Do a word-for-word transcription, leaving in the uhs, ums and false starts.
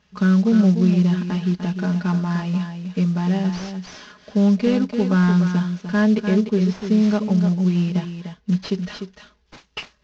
Kukanga omubwira ahitaka nkamaya embarasi konka erikubanza kandi erikuzisinga omubwira nikita.